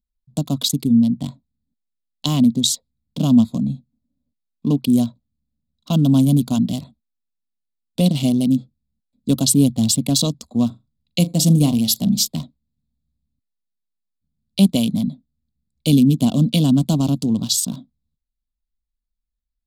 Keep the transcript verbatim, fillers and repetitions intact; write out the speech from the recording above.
kaksikymmentä. Äänitys Dramafoni. Lukija Hanna-Maija Nikander. Perheelleni, joka sietää sekä sotkua että sen järjestämistä. Eteinen, eli mitä on elämä tavaratulvassa.